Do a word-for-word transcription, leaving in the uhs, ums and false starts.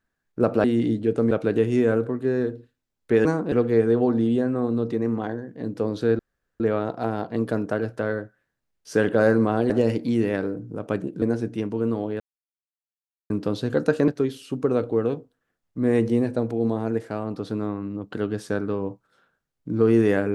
La playa, y yo también, la playa es ideal porque Pedro es lo que es de Bolivia, no, no tiene mar, entonces le va a encantar estar cerca del mar, ya es ideal. La playa, hace tiempo que no voy. Entonces, Cartagena estoy súper de acuerdo. Medellín está un poco más alejado, entonces no, no creo que sea lo, lo ideal.